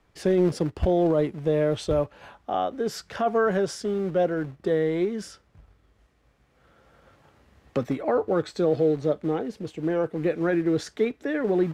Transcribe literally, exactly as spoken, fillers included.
Seeing some pull right there. So uh, this cover has seen better days, but the artwork still holds up nice. Mister Miracle getting ready to escape there. Will he